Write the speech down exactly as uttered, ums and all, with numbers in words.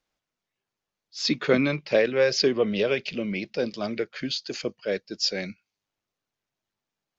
Sie können teilweise über mehrere Kilometer entlang der Küste verbreitet sein.